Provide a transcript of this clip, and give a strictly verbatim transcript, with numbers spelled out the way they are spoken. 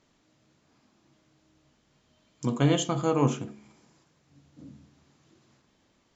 ну конечно хороший